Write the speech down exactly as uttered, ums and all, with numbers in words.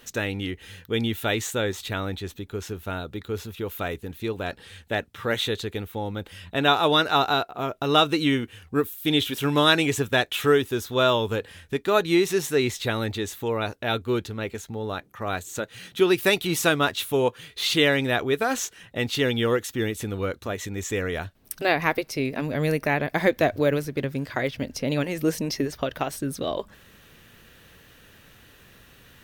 sustain you when you face those challenges because of uh, because of your faith and feel that that pressure to conform. And and I I, want, I, I, I love that you re- finished with reminding us of that truth as well, that that God uses these challenges for our, our good to make us more like Christ. So Julie, thank you so much for sharing that with us and sharing your experience in the workplace in this area. No, happy to. I'm, I'm really glad. I hope that word was a bit of encouragement to anyone who's listening to this podcast as well.